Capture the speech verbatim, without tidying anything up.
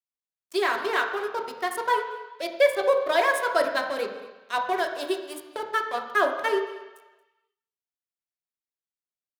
ଯେ ଆମେ ଆପଣଙ୍କ ବିକାଶ ପାଇଁ ଏତେ ସବୁ ପ୍ରୟାସ କରିବା ପରେ ଆପଣ ଏହି ଇସ୍ତଫା କଥା ଉଠାଇ